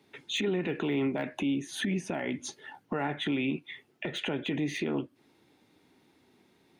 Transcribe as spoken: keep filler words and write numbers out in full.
She later claimed that the suicides were actually extrajudicial.